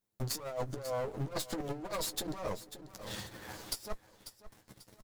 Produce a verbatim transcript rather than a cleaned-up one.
uh, the western U S today. So